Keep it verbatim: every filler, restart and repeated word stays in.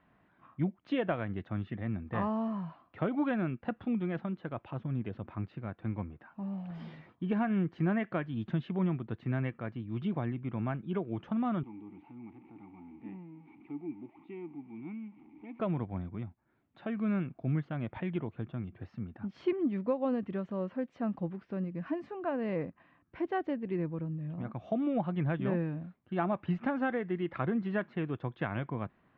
육지에다가 이제 전시를 했는데 아. 결국에는 태풍 등의 선체가 파손이 돼서 방치가 된 겁니다. 어. 이게 한 지난해까지 이천십오 년부터 지난해까지 유지 관리비로만 일억 오천만 원 정도를 사용을 했다라고 하는데 음. 결국 목재 부분은 땔감으로 보내고요. 철근은 고물상에 팔기로 결정이 됐습니다. 십육억 원을 들여서 설치한 거북선이 한순간에 폐자재들이 돼버렸네요. 약간 허무하긴 하죠. 네. 아마 비슷한 사례들이 다른 지자체에도 적지 않을 것 같아요.